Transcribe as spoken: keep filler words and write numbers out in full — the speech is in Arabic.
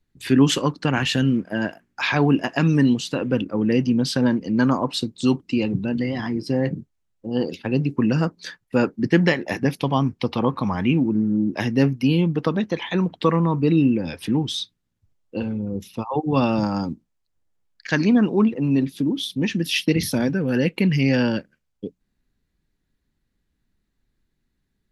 فلوس اكتر عشان آه، احاول أأمن مستقبل اولادي، مثلا ان انا ابسط زوجتي ده اللي هي عايزاه، آه، الحاجات دي كلها. فبتبدأ الاهداف طبعا تتراكم عليه، والاهداف دي بطبيعة الحال مقترنة بالفلوس. آه، فهو خلينا نقول ان الفلوس مش بتشتري السعادة، ولكن هي